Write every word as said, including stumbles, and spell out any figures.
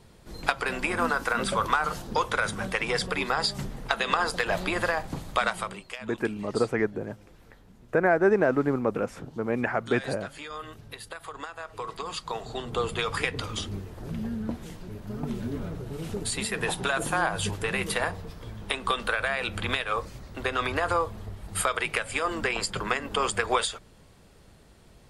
Aprendieron a transformar otras materias primas, además de la piedra, para fabricar. بيت المدرسة جدا يعني. تاني اعدادي نقلوني من المدرسة بما اني حبيتها. La estación está formada por dos conjuntos de objetos. Si se desplaza a su derecha, encontrará el primero, denominado fabricación de instrumentos de hueso.